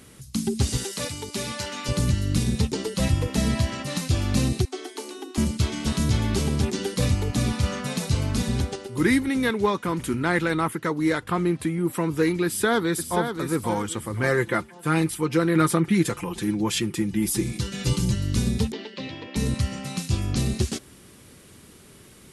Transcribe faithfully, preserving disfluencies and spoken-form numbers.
Good evening and welcome to Nightline Africa. We are coming to you from the English service, service of the Voice of, of America. Thanks for joining us. I'm Peter Clottey in Washington, D C